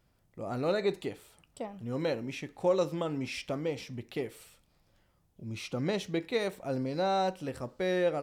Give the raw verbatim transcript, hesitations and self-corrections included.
לא, אני לא נגד כיף. כן. אני אומר, מי שכל הזמן משתמש בכיף, הוא משתמש בכיף על מנת לחפר על